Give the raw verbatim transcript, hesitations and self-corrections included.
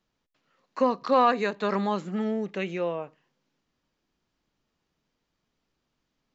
какая тормознутая